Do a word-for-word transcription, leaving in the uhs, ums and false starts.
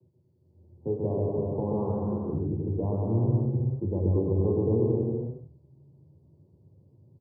Hey guys, what's going on? This is John. You guys ready to go today?